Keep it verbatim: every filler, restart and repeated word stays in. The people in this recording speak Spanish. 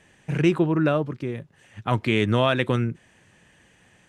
rico por un lado porque, aunque no hable con